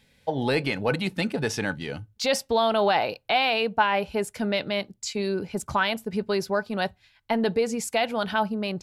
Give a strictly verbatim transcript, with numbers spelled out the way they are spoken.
Ligon, what did you think of this interview? Just blown away. A, by his commitment to his clients, the people he's working with, and the busy schedule and how he maintains